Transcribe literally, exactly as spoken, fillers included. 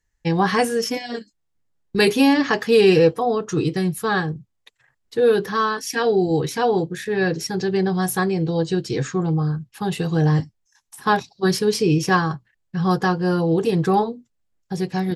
哎，我孩子现在每天还可以帮我煮一顿饭，就是他下午下午不是像这边的话三点多就结束了吗？放学回来，他稍微休息一下，然后到个五点钟，他就开始